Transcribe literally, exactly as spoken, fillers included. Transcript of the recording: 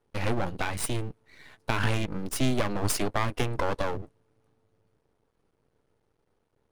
喺黃大仙，但係唔知有冇小巴經嗰度。